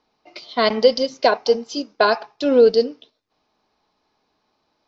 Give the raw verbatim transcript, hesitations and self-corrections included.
handed his captaincy back to Rudin.